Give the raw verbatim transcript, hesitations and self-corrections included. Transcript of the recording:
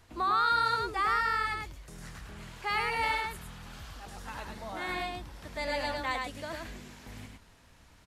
Mom! Dad! Parents! Ay, ito talagang daddy ko.